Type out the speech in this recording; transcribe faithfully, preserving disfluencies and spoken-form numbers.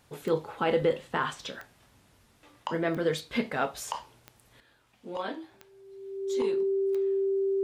will feel quite a bit faster. Remember, there's pickups. One, two.